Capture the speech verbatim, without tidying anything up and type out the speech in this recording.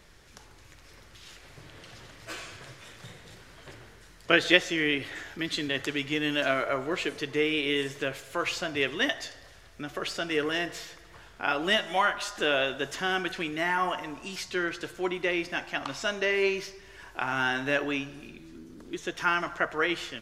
But as Jesse mentioned at the beginning of worship, today is the first Sunday of Lent. And the first Sunday of Lent, uh, Lent marks the, the time between now and Easter. It's the forty days, not counting the Sundays, uh, that we, it's a time of preparation.